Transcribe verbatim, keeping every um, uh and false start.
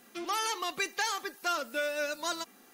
Mala ma pita pita de mala